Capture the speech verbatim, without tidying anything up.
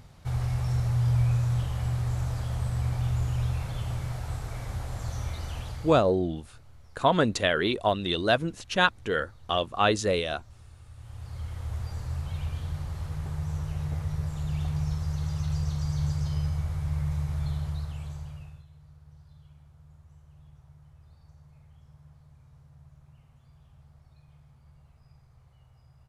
twelve. Commentary on the eleventh chapter of Isaiah.